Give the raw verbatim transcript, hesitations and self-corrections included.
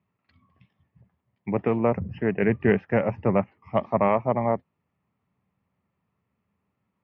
Бу тыллар сүөдэри түөскэ астылар, хараҕа саҥарар